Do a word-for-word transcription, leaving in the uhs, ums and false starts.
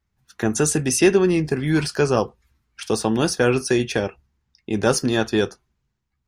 В конце собеседования интервьюер сказал, что со мной свяжется эйч ар и даст мне ответ.